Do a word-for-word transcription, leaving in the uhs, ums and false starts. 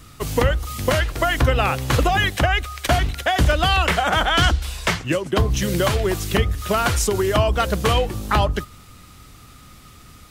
Bake, bake, bake a lot. Cause I eat cake, cake, cake a lot. Yo, don't you know it's cake o'clock, so we all got to blow out the